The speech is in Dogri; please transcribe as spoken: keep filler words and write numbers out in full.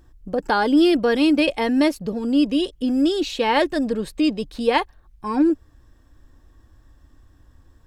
बतालियें ब'रें दे ऐम्म ऐस्स धोनी दी इन्नी शैल तंदरुस्ती दिक्खियै अऊं